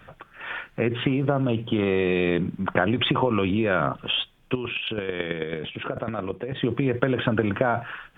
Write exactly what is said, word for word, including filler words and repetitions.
Έτσι είδαμε και καλή ψυχολογία στους, ε, στους καταναλωτές, οι οποίοι επέλεξαν τελικά